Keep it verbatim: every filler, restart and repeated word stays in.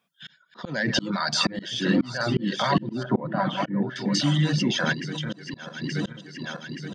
赫莱提马切是意大利阿布鲁佐大区基耶济省的一个镇。